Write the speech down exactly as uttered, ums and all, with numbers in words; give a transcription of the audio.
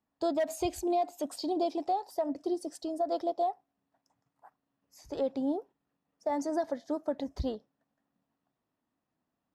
तो जब सिक्स में नहीं है तो सिक्सटीन देख लेते हैं, तो सेवेंटी थ्री सिक्सटीन सा देख लेते हैं, eighteen, seven six forty two, forty three,